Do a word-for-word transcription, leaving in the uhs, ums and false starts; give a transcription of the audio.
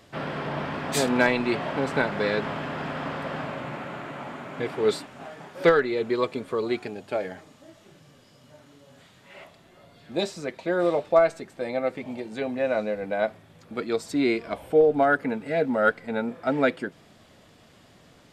At ninety, that's not bad. If it was thirty, I'd be looking for a leak in the tire. This is a clear little plastic thing. I don't know if you can get zoomed in on there or not, but you'll see a, a full mark and an add mark, and an, unlike your